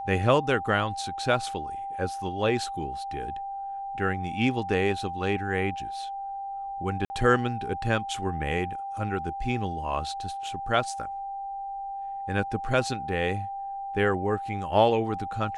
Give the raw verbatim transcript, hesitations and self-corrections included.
They held their ground successfully, as the lay schools did, during the evil days of later ages, when determined attempts were made under the penal laws to suppress them. And at the present day, they are working all over the country